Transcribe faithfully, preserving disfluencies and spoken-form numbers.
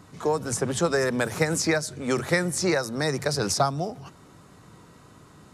del Servicio de Emergencias y Urgencias Médicas, el SAMU,